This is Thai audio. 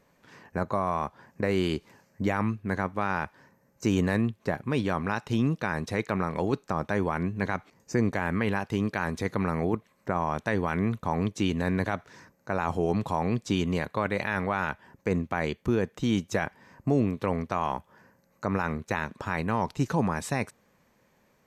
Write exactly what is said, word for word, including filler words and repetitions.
แล้วก็ได้ย้ำนะครับว่าจีนนั้นจะไม่ยอมละทิ้งการใช้กำลังอาวุธต่อไต้หวันนะครับซึ่งการไม่ละทิ้งการใช้กำลังอาวุธต่อไต้หวันของจีนนั้นนะครับกลาโหมของจีนเนี่ยก็ได้อ้างว่าเป็นไปเพื่อที่จะมุ่งตรงต่อกำลังจากภายนอกที่เข้ามาแทรก